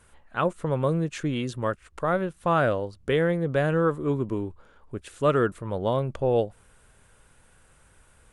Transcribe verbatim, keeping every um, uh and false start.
Out from among the trees marched private files bearing the banner of Oogaboo, which fluttered from a long pole.